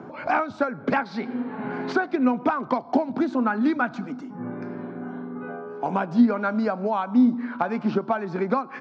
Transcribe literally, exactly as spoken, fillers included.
un seul berger. Ceux qui n'ont pas encore compris sont dans l'immaturité. On m'a dit, un ami à moi, ami avec qui je parle et je rigole,